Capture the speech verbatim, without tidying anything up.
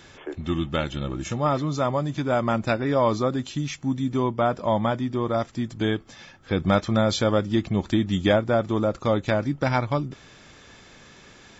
درود بر جناب عالی. شما از اون زمانی که در منطقه آزاد کیش بودید و بعد آمدید و رفتید به خدمتتون از شود یک نقطه دیگر در دولت کار کردید، به هر حال